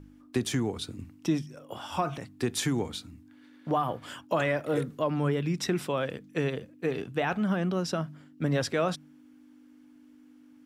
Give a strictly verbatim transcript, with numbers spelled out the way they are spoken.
Det er tyve år siden. Det, hold da. Det er tyve år siden. Wow. Og, jeg, øh, og må jeg lige tilføje, øh, øh, verden har ændret sig, men jeg skal også